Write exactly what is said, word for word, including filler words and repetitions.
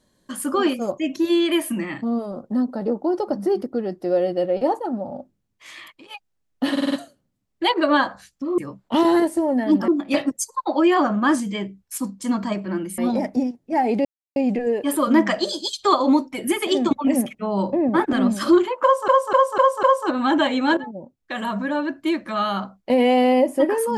あ、すごい素そうそ敵ですね。う。うん。なんか旅行とかついてくるって言われたら嫌だもん。なんかまあ、どうよ。ああ、そうなんだ。なんか、いや、うちの親はマジでそっちのタイプなんですよ。いや、もう、いいや、いる、いいや、る。そう、なんかいい、いうん。いとは思って、全然いいうん、と思うんですけうん、うど、なんん、だろう、それこそ、それこそ、それこそ、まだ今だうん。からラブラブっていうか、えー、それもなんかそ